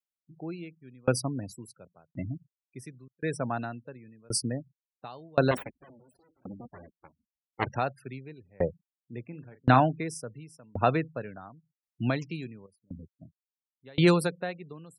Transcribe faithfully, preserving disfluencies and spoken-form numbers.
कोई एक यूनिवर्स हम महसूस कर पाते हैं, किसी दूसरे समानांतर यूनिवर्स में ताऊ वाला अर्थात फ्री विल है, लेकिन घटनाओं के सभी संभावित परिणाम मल्टी यूनिवर्स में होते हैं। या ये हो सकता है कि दोनों